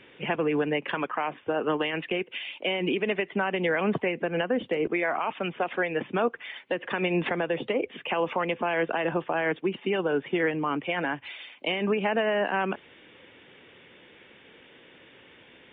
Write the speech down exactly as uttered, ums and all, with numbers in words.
heavily when they come across the, the landscape. And even if it's not in your own state, but another state, we are often suffering the smoke that's coming from other states. California fires, Idaho fires, we feel those here in Montana. And we had a um,